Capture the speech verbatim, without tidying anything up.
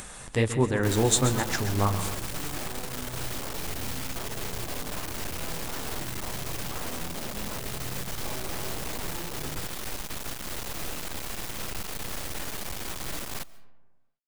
Therefore there is also natural love.